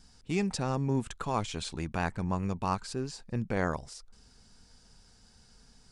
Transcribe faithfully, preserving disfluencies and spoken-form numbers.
He and Tom moved cautiously back among the boxes and barrels.